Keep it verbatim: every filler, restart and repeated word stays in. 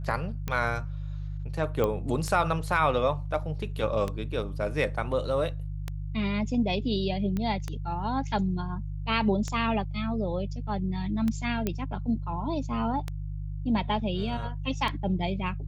chắn mà theo kiểu bốn sao năm sao được không? Tao không thích kiểu ở cái kiểu giá rẻ tạm bợ đâu ấy. À, trên đấy thì ờ, hình như là chỉ có tầm uh, ba bốn sao là cao rồi, chứ còn uh, năm sao thì chắc là không có hay sao ấy. Nhưng mà tao thấy ờ, À, khách sạn tầm đấy giá cũng